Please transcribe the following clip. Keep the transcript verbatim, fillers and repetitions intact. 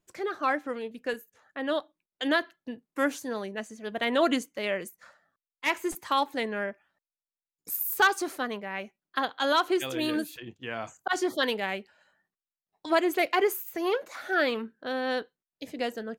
it's kind of hard for me because I know, not personally necessarily, but I noticed there's Axis top laner, such a funny guy. I, I love his streams. Yeah, such a funny guy. But it's like at the same time, uh, if you guys don't know,